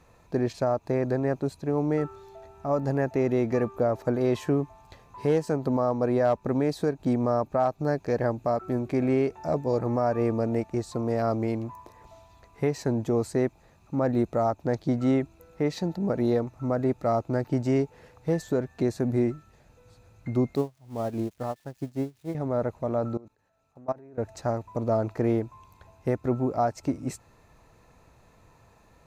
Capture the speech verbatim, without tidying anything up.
तिरसा ते धन्य तु स्त्रियों में और धन्य तेरे गर्भ का फल यीशु। हे संत माँ मरिया परमेश्वर की माँ, प्रार्थना कर हम पापियों के लिए अब और हमारे मरने के समय आमीन। हे संत जोसेफ हमारे लिए प्रार्थना कीजिए। हे संत मरियम हमारे लिए प्रार्थना कीजिए। हे स्वर्ग के सभी दूतों हमारे लिए प्रार्थना कीजिए। हे हमारा रखवाला दूत हमारी रक्षा प्रदान करे। हे प्रभु आज की इस